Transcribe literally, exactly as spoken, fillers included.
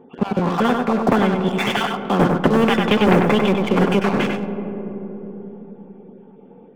umuhate kwangisha abaturage ubutegetsi buriho